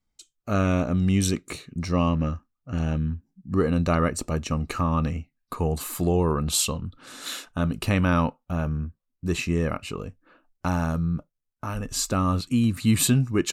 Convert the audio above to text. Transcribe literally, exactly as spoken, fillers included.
uh, a music drama um, written and directed by John Carney called Flora and Son. Um, it came out um, this year, actually. Um, and it stars Eve Hewson, which